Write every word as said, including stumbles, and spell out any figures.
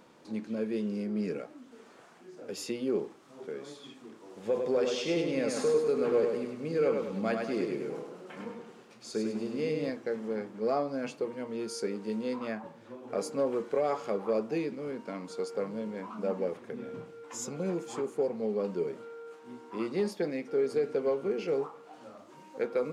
возникновения мира, а сию, то есть воплощение созданного им мира в материю. Соединение, как бы, главное, что в нем есть соединение основы праха, воды, ну и там с остальными добавками. Смыл всю форму водой. И единственный, кто из этого выжил, это